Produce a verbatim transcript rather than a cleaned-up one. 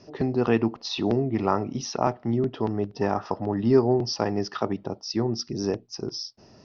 Beeindruckende Reduktion gelang Isaac Newton mit der Formulierung seines Gravitationsgesetzes.